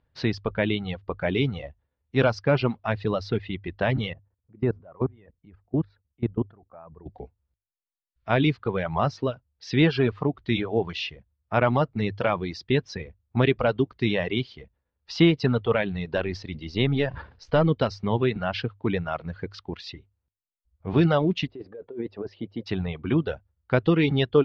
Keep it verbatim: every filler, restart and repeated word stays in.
из поколения в поколение и расскажем о философии питания, где здоровье и вкус идут рука об руку. Оливковое масло, свежие фрукты и овощи, ароматные травы и специи, морепродукты и орехи – все эти натуральные дары Средиземья станут основой наших кулинарных экскурсий. Вы научитесь готовить восхитительные блюда, которые не только